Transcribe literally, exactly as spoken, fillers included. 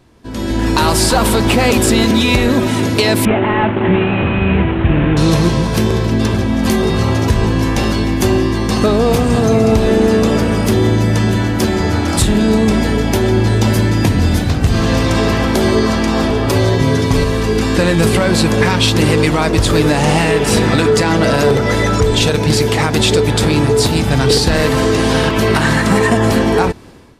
I'll suffocate in you if you ask me to. Oh, to. Then in the throes of passion it hit me right between the head. I looked down at her, she had a piece of cabbage stuck between her teeth, and I said